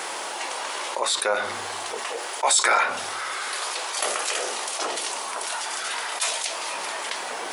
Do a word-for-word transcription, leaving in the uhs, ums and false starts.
Oscar. Oscar!